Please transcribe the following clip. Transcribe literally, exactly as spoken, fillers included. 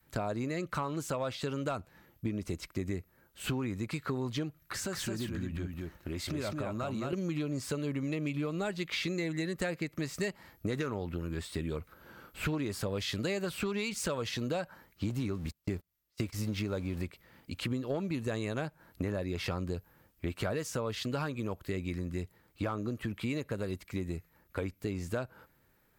tarihin en kanlı savaşlarından birini tetikledi. Suriye'deki kıvılcım kısa, kısa sürede, sürede büyüdü. büyüdü. Resmi, Resmi rakamlar, rakamlar yarım milyon insanın ölümüne, milyonlarca kişinin evlerini terk etmesine neden olduğunu gösteriyor. Suriye Savaşı'nda ya da Suriye İç Savaşı'nda yedi yıl bitti. sekizinci yıla girdik. iki bin on birden yana neler yaşandı? Vekalet Savaşı'nda hangi noktaya gelindi? Yangın Türkiye'yi ne kadar etkiledi? Kayıttayız da